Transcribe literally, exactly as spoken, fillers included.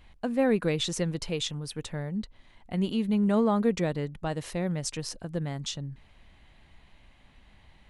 A very gracious invitation was returned, and the evening no longer dreaded by the fair mistress of the mansion.